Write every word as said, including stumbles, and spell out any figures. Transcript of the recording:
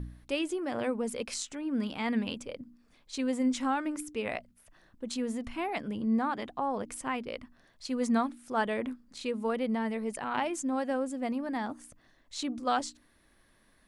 Daisy Miller was extremely animated. She was in charming spirits, but she was apparently not at all excited. She was not fluttered. She avoided neither his eyes nor those of anyone else. She blushed.